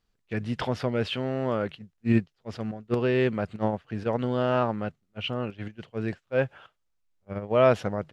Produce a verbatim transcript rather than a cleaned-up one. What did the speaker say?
qui a dix transformations, euh, qui se transforme en doré, maintenant en freezer noir, mat- machin. J'ai vu deux, trois extraits. Euh, voilà, ça m'intéresse.